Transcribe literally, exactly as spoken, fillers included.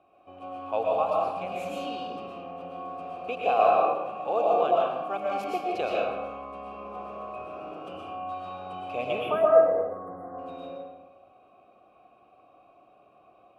How fast you can see? Pick out odd one from this picture. Can you find it?